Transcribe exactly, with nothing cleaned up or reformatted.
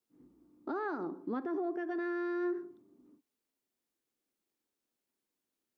ああ、また放課かな。